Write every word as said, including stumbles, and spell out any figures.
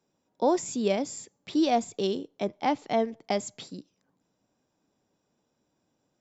O C S P S A and F M S P